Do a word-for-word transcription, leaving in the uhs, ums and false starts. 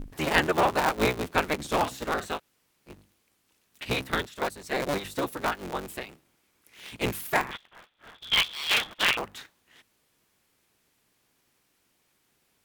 At the end of all that, we, we've kind of exhausted ourselves. He turns to us and says, well, you've still forgotten one thing. In fact,